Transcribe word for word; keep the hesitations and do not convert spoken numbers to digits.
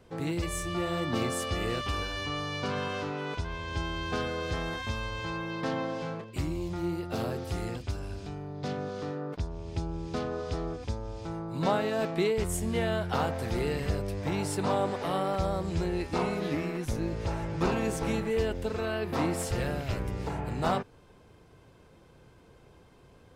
Песня не спета и не одета. Моя песня — ответ письмам Анны и Лизы. Брызги ветра висят на